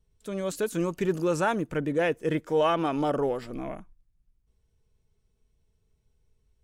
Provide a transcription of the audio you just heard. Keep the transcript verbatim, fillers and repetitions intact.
Что у него остается? У него перед глазами пробегает реклама мороженого.